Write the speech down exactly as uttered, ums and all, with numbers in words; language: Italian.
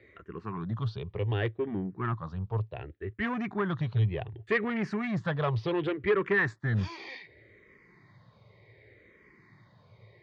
te lo so che lo dico sempre, ma è comunque una cosa importante, più di quello che crediamo. Seguimi su Instagram, sono Giampiero Kesten.